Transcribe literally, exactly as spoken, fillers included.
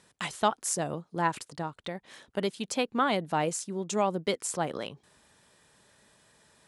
"I thought so," laughed the doctor, "but if you take my advice, you will draw the bit slightly."